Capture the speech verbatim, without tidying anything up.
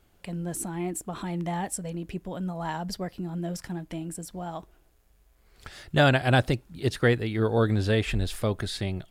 and the science behind that. So they need people in the labs working on those kind of things as well. No, and, and I think it's great that your organization is focusing